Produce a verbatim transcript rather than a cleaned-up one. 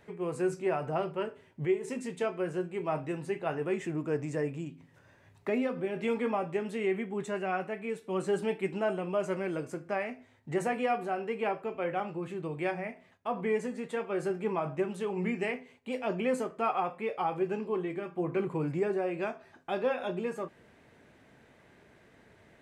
Process के आधार पर basic शिक्षा परिषद के माध्यम से कार्यवाही शुरू कर दी जाएगी। कई अभ्यर्थियों के माध्यम से ये भी पूछा जा रहा था कि इस प्रोसेस में कितना लंबा समय लग सकता है। जैसा कि आप जानते हैं कि आपका परिणाम घोषित हो गया है। अब बेसिक शिक्षा परिषद के माध्यम से उम्मीद है कि अगले सप्ताह आपके आवेदन को लेकर पोर्टल खोल दिया जाएगा। अगर अगले सप्ताह